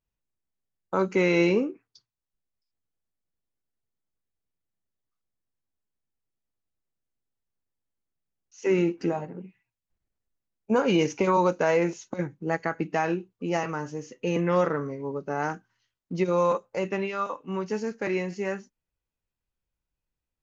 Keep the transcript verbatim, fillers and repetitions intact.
Ok. Sí, claro. No, y es que Bogotá es, bueno, la capital y además es enorme. Bogotá, yo he tenido muchas experiencias.